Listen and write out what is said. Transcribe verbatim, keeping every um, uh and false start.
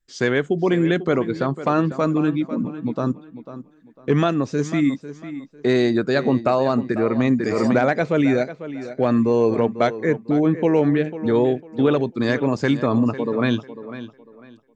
se ve fútbol inglés, pero que sean fan, fan de un equipo, no, no tanto. Es más, no sé si eh, yo te había contado anteriormente, da la casualidad, cuando Drogba estuvo en Colombia, yo tuve la oportunidad de conocerlo y tomarme una foto con él.